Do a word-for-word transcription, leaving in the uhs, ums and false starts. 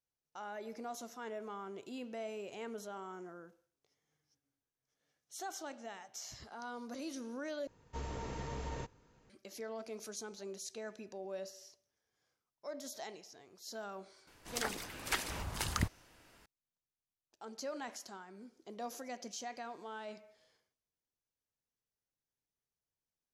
Uh, you can also find them on eBay, Amazon, or stuff like that. Um, but he's really... if you're looking for something to scare people with, or just anything. So, you know. Until next time, and don't forget to check out my